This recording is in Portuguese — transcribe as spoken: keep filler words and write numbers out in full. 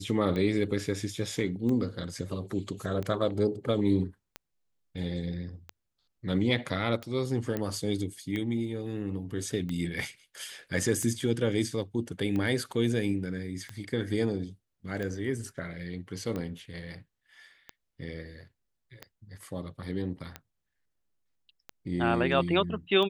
assiste uma vez e depois você assiste a segunda, cara, você fala, puta, o cara tava dando pra mim, na minha cara, todas as informações do filme e eu não, não percebi, velho. Aí você assiste outra vez e fala, puta, tem mais coisa ainda, né? E você fica vendo várias vezes, cara, é impressionante. É, é foda pra arrebentar. Ah, legal. Tem outro E. filme